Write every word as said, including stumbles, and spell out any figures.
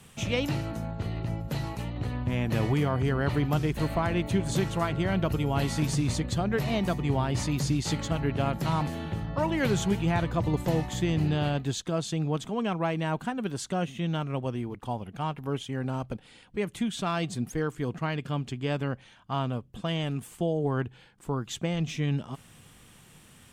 Jamie. And uh, we are here every Monday through Friday, two to six, right here on W I C C six hundred and W I C C six hundred dot com. Earlier this week, you had a couple of folks in uh, discussing what's going on right now, kind of a discussion. I don't know whether you would call it a controversy or not, but we have two sides in Fairfield trying to come together on a plan forward for expansion of